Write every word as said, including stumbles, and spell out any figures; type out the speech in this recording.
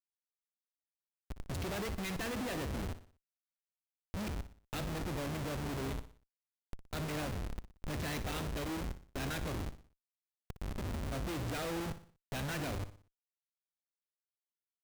उसके बाद एक मेंटालिटी आ जाती है, अब मैं तो गवर्नमेंट जॉब मिल गई, अब मेरा मैं चाहे काम करूं या ना करूं, ऑफिस जाऊं या ना जाऊं,